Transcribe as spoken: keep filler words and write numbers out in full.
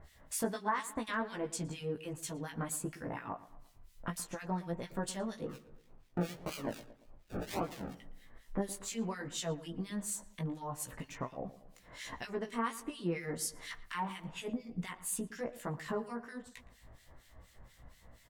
So the last thing I wanted to do is to let my secret out. I'm struggling with infertility. Those two words show weakness and loss of control. Over the past few years, I have hidden that secret from coworkers,